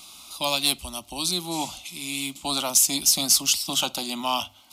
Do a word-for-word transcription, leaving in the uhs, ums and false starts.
Hvala lijepo na pozivu i pozdrav svim slušateljima